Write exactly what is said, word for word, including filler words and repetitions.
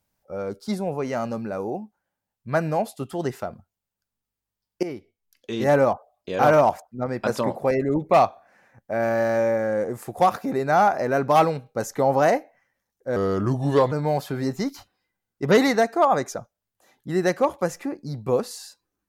euh, qu'ils ont envoyé un homme là-haut. Maintenant, c'est au tour des femmes. Et, et, et alors, et alors, alors Non, mais parce Attends. que croyez-le ou pas, il euh, faut croire qu'Elena, elle a le bras long. Parce qu'en vrai, euh, le gouvernement soviétique, eh ben, il est d'accord avec ça. Il est d'accord parce qu'il bosse